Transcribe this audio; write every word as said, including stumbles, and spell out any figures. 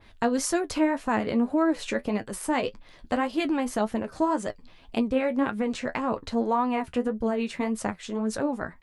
I was so terrified and horror-stricken at the sight that I hid myself in a closet and dared not venture out till long after the bloody transaction was over.